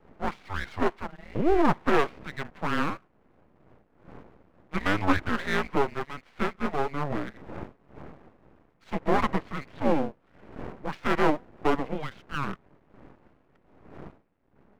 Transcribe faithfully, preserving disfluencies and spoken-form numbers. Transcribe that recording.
were seized after more fasting and prayer. The men laid their hands on them and sent them on their way. So Barnabas and Saul were sent out by the Holy Spirit.